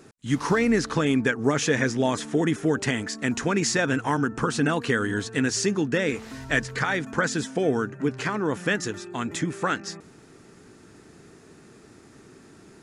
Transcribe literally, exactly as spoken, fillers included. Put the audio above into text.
Ukraine has claimed that Russia has lost forty-four tanks and twenty-seven armored personnel carriers in a single day as Kyiv presses forward with counteroffensives on two fronts.